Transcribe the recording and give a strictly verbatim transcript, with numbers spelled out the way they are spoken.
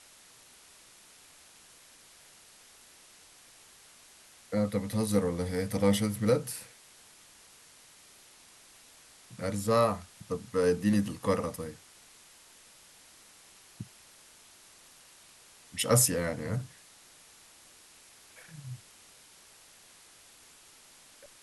آه، انت بتهزر ولا ايه؟ طلع شهادة ميلاد؟ ارزع. طب اديني القارة طيب. مش اسيا يعني، ها؟